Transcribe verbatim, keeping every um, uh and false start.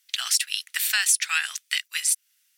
last week, the first trial that was